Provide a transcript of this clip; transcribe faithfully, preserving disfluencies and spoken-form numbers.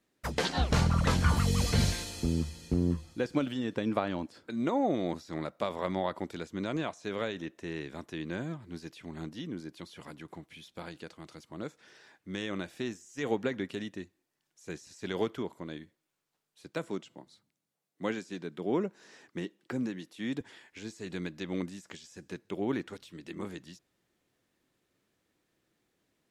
Laisse-moi deviner, t'as une variante. Non, on l'a pas vraiment raconté la semaine dernière. C'est vrai, il était vingt et une heures, nous étions lundi, nous étions sur Radio Campus Paris quatre-vingt-treize neuf, mais on a fait zéro blague de qualité. C'est, c'est le retour qu'on a eu. C'est ta faute, je pense. Moi, j'ai essayé d'être drôle, mais comme d'habitude, j'essaye de mettre des bons disques, j'essaie d'être drôle, et toi, tu mets des mauvais disques.